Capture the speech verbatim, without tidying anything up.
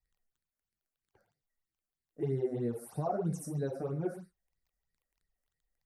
e, Farming simülatörümüz